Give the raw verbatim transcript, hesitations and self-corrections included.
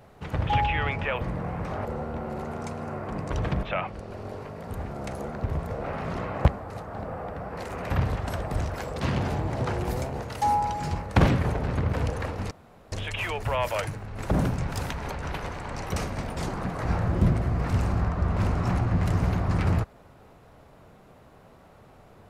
Securing Delta. Secure Bravo.